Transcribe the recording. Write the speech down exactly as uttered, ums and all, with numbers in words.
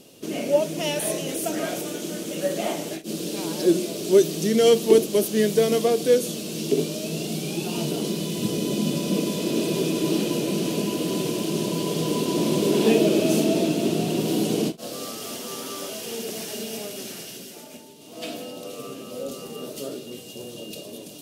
Walk past in summer. Is, what, do you know if what, what's being done about this?